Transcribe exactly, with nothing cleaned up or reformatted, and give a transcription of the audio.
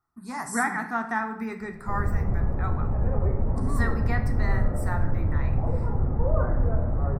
Yes. Right? I thought that would be a good car thing, but oh well. Mm-hmm. So we get to bed Saturday night.